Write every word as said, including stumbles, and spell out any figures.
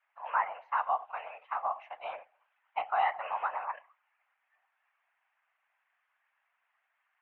اومدیم ثواب کنیم، ثواب شدیم. حکایت مامان من.